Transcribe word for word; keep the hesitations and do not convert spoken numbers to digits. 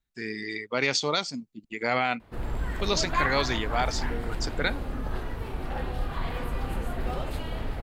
durante varias horas en que llegaban pues los encargados de llevárselo, etcétera.